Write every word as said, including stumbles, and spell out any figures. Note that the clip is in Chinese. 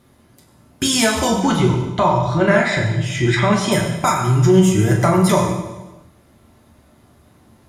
毕业后不久，到河南省许昌县灞陵中学当教友。